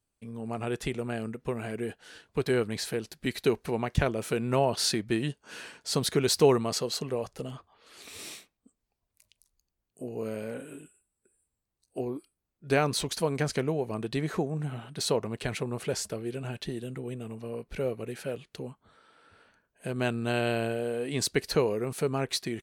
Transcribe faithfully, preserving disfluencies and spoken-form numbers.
Och man hade till och med under på, den här, på ett övningsfält byggt upp vad man kallar för en naziby som skulle stormas av soldaterna. Och, och det ansågs vara en ganska lovande division. Det sa de kanske om de flesta vid den här tiden då, innan de var prövade i fält. Då. Men eh, inspektören för markstyrkan